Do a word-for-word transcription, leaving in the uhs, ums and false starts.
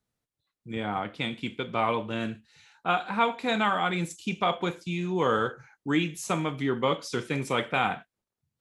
Yeah, I can't keep it bottled in. Uh, how can our audience keep up with you or read some of your books or things like that?